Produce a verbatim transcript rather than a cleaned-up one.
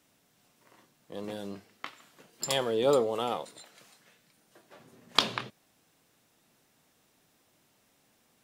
and then hammer the other one out.